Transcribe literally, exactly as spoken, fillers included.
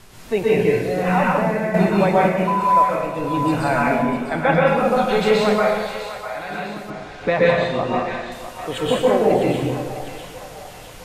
Think is, how bad do you white people stop to give you higher? And better than the British right? Better.